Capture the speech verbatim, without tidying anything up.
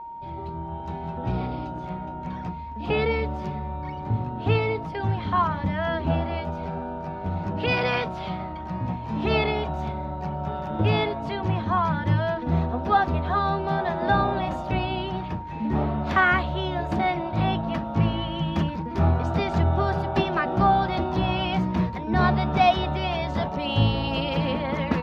Hit it, hit it to me harder. Hit it, hit it, hit it, hit it to me harder. I'm walking home on a lonely street, high heels and aching feet. Is this supposed to be my golden years? Another day you disappear.